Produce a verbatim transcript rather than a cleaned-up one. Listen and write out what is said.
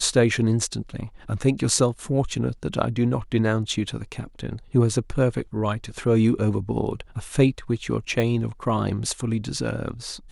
station instantly, and think yourself fortunate that I do not denounce you to the captain, who has a perfect right to throw you overboard, a fate which your chain of crimes fully deserves.